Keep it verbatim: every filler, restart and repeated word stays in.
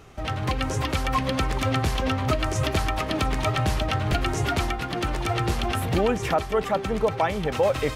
school छात्र छात्री हेब एक